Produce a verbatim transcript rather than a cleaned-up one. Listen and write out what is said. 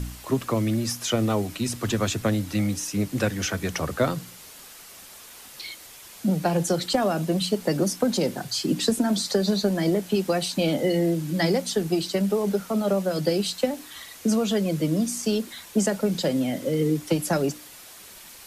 Krótko o ministrze nauki. Spodziewa się pani dymisji Dariusza Wieczorka? Bardzo chciałabym się tego spodziewać i przyznam szczerze, że najlepiej właśnie, yy, najlepszym wyjściem byłoby honorowe odejście, złożenie dymisji i zakończenie yy, tej całej